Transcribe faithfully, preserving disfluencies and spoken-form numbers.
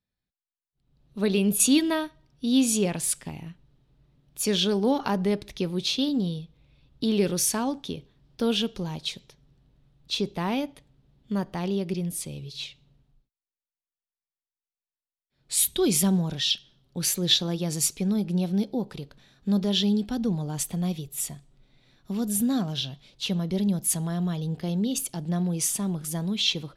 Валентина Езерская. Тяжело адептке в учении или русалки тоже плачут. Читает Наталья Гринцевич. «Стой, заморыш!» — услышала я за спиной гневный окрик, но даже и не подумала остановиться. Вот знала же, чем обернется моя маленькая месть одному из самых заносчивых